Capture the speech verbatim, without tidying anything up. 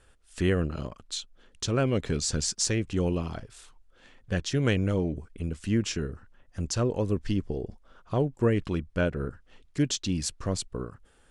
Fear not, Telemachus has saved your life, that you may know in the future and tell other people how greatly better good deeds prosper